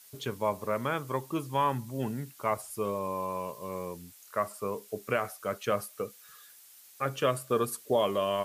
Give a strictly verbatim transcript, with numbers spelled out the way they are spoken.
ceva vreme, vreo câțiva ani buni ca să, ca să oprească această, această răscoală